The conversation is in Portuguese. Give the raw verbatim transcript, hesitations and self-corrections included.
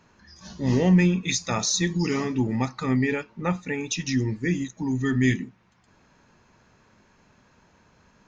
Um homem está segurando uma câmera na frente de um veículo vermelho.